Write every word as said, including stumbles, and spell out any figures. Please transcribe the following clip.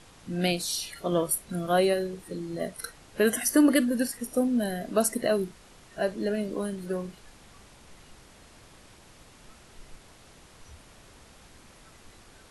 ماشي خلاص نغير في ال بس تحسهم بجد دول تحسهم باسكت قوي لبن الاورنج دول.